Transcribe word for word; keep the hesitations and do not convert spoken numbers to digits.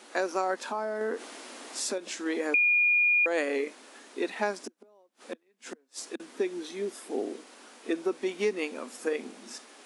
As our entire century has been gray, it has developed an interest in things youthful, in the beginning of things,